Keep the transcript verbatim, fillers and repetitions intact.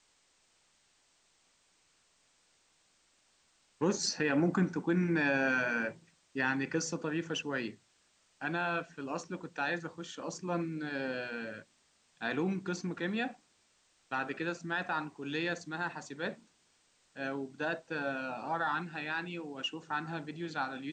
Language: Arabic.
بص، هي ممكن تكون آه، يعني قصة طريفة شوية. أنا في الأصل كنت عايز أخش أصلا آه، علوم قسم كيمياء. بعد كده سمعت عن كلية اسمها حاسبات، آه، وبدأت آه، أقرأ عنها يعني وأشوف عنها فيديوز على اليوتيوب.